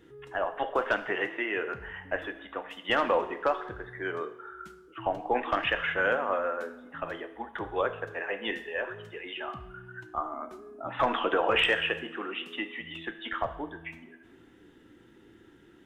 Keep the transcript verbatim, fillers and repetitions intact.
Alors pourquoi s'intéresser euh, à ce petit amphibien? Bah, au départ, c'est parce que euh, je rencontre un chercheur euh, qui travaille à Boultaubois, qui s'appelle Rémi Elder, qui dirige un, un, un centre de recherche éthologique qui étudie ce petit crapaud depuis